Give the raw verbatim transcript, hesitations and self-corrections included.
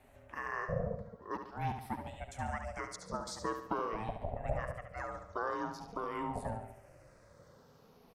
Uh, a grid from the utility that's close enough by. We have to build miles and miles of